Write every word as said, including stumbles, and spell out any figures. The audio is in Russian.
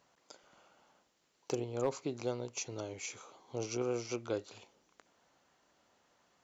тренировки для начинающих жиросжигатель